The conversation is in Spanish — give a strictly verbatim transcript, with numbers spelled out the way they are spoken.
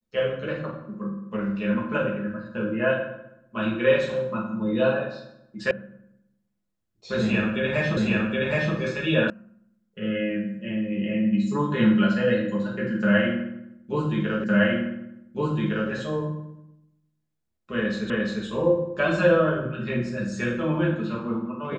que crezca, por- porque quiere más plata, quiere más estabilidad, más ingresos, más comodidades, etcétera. Pues si ya no Sí, tienes eso, si ya no sí. tienes eso, ¿qué serías? Eh, eh, en disfrute, en placeres, en cosas que te traen gusto y creo que eso, pues, eso, pues, eso cansa en, en cierto momento, o sea, pues uno no